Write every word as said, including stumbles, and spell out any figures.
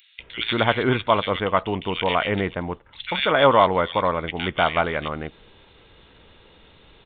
kyllähän se Yhdysvallat on se, joka tuntuu tuolla eniten, mutta onko siellä euroalueen koroilla niin kuin mitään väliä noin? Niin?